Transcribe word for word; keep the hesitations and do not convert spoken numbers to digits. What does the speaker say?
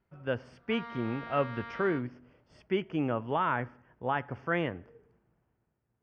the speaking of the truth, speaking of life like a friend.